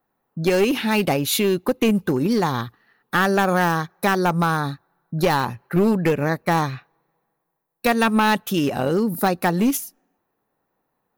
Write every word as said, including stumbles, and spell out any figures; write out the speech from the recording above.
với hai đại sư có tên tuổi là Alara Kalama và Rudraka. Kalama thì ở Vaikalis,